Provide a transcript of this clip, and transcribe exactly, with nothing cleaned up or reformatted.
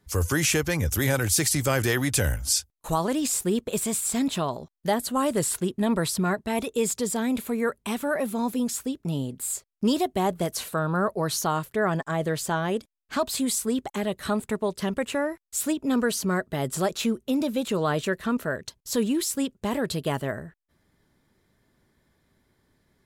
for free shipping and three sixty-five day returns. Quality sleep is essential. That's why the Sleep Number Smart Bed is designed for your ever-evolving sleep needs. Need a bed that's firmer or softer on either side? Helps you sleep at a comfortable temperature? Sleep Number Smart Beds let you individualize your comfort, so you sleep better together.